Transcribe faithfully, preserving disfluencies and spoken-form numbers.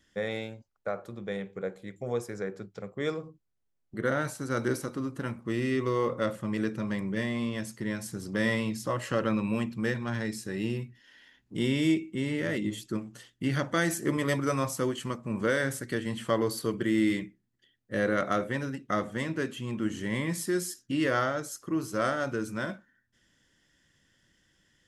Bem, tá tudo bem por aqui. Com vocês aí, tudo tranquilo? Graças a Deus está tudo tranquilo, a família também bem, as crianças bem, só chorando muito mesmo, mas é isso aí. E, e é isto. E rapaz, eu me lembro da nossa última conversa que a gente falou sobre era a venda de, a venda de indulgências e as cruzadas, né?